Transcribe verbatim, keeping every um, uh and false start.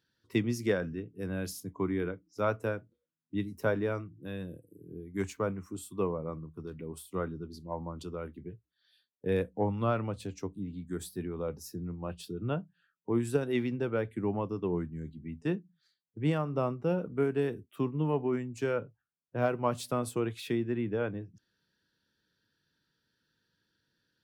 Temiz geldi enerjisini koruyarak. Zaten bir İtalyan, eee, göçmen nüfusu da var anladığım kadarıyla Avustralya'da bizim Almancalar gibi. Eee, onlar maça çok ilgi gösteriyorlardı Sinan'ın maçlarına. O yüzden evinde belki Roma'da da oynuyor gibiydi. Bir yandan da böyle turnuva boyunca her maçtan sonraki şeyleriyle hani